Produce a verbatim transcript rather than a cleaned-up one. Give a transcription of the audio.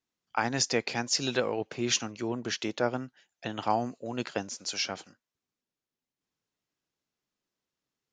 Eines der Kernziele der Europäischen Union besteht darin, einen Raum ohne Grenzen zu schaffen.